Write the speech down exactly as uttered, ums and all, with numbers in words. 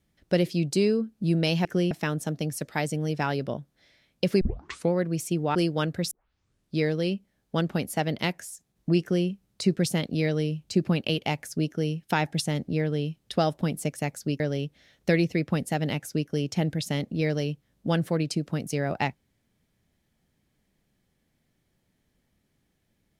But if you do, you may have found something surprisingly valuable. If we forward, we see weekly one percent, yearly one point seven x, weekly two percent yearly, two point eight x weekly, five percent yearly, twelve point six x weekly, thirty-three point seven x weekly, ten percent yearly, one hundred forty-two point zero x.